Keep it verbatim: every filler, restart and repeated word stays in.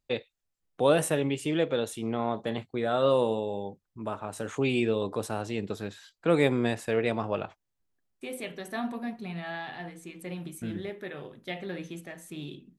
Eh, Podés ser invisible, pero si no tenés cuidado, vas a hacer ruido, cosas así. Entonces, creo que me serviría más volar. Sí, es cierto, estaba un poco inclinada a decir ser Mm. invisible, pero ya que lo dijiste así,